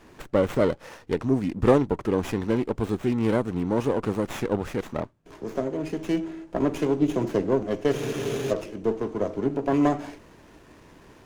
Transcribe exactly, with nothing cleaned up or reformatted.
P S L. Jak mówi, broń, po którą sięgnęli opozycyjni radni, może okazać się obosieczna. Zastanawiam się, czy pana przewodniczącego też dać do prokuratury, bo pan ma